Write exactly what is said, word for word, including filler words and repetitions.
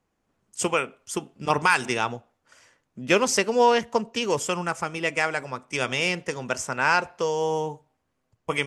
súper sup- normal, digamos. Yo no sé cómo es contigo, ¿son una familia que habla como activamente, conversan harto?